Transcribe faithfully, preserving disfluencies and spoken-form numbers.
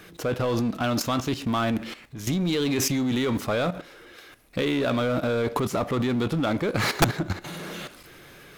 zweitausendeinundzwanzig mein siebenjähriges Jubiläum feiere. Hey, einmal äh, kurz applaudieren bitte, danke.